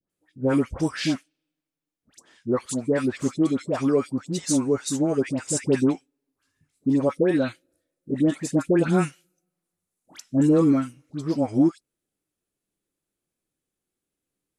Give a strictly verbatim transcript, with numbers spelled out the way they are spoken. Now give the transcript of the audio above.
Dans le profit. Lorsqu'on regarde les photos de Carlo Acutis, on le voit souvent avec un sac à dos qui nous rappelle eh bien, que c'est un pèlerin, un homme toujours en route,